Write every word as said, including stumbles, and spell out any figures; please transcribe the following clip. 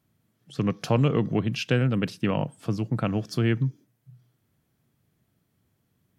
so eine Tonne irgendwo hinstellen, damit ich die mal versuchen kann hochzuheben?